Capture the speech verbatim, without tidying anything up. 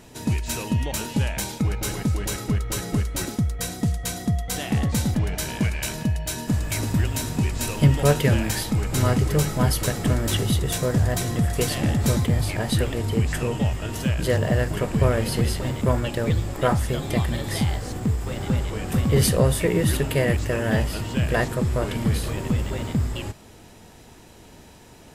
It's a lot of that. With, with, with, with, with, with, with. That's winning. You really, it's a in proteomics, multiple mass spectrometry is used for the identification of proteins isolated through gel electrophoresis and chromatography techniques. It is also used to characterize glycoproteins.